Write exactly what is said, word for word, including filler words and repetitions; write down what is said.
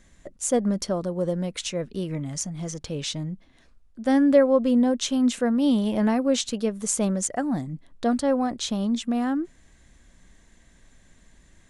said Matilda with a mixture of eagerness and hesitation. "Then there will be no change for me, and I wish to give the same as Ellen. Don't I want change, ma'am?"